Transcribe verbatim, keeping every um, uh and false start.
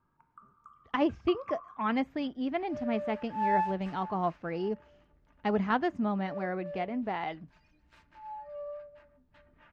I think, honestly, even into my second year of living alcohol-free, I would have this moment where I would get in bed